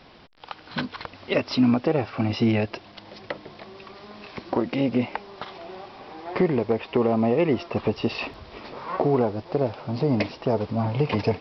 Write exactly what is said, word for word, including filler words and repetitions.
jätsin oma telefoni siia, et kui keegi külla peaks tulema ja helistab, et siis kuuleb, et telefon seinas, teab, et ma olen ligidal.